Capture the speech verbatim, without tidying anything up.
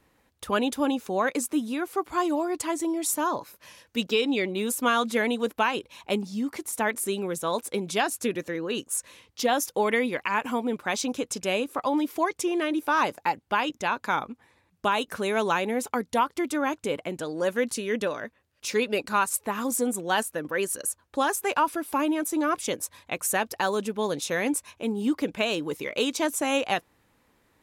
twenty twenty-four is the year for prioritizing yourself. Begin your new smile journey with Byte, and you could start seeing results in just two to three weeks. Just order your at-home impression kit today for only fourteen ninety-five at byte dot com. Byte Clear aligners are doctor-directed and delivered to your door. Treatment costs thousands less than braces. Plus, they offer financing options, accept eligible insurance, and you can pay with your H S A F.